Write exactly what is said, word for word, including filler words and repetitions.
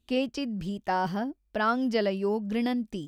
ಕೇಚಿದ್ಭೀತಾಃ ಪ್ರಾಞ್ಜಲಯೋ ಗೃಣನ್ತಿ।